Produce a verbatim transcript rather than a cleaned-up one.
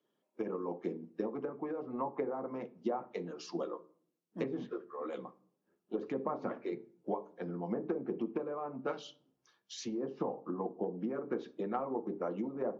Pero lo que tengo que tener cuidado es no quedarme ya en el suelo. Ese es el problema. Entonces, ¿qué pasa? Que en el momento en que tú te levantas, si eso lo conviertes en algo que te ayude a